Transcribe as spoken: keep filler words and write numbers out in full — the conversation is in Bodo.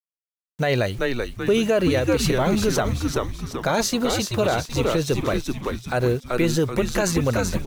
नायलाय बै गारिया बेसेबां गोजाम गासिबो सिटफोरा जिफ्लेजोब्बाय आरो बे जोबोद गाज्रि मोनामदों